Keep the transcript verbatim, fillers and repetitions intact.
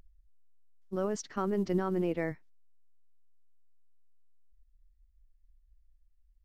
Lowest common denominator.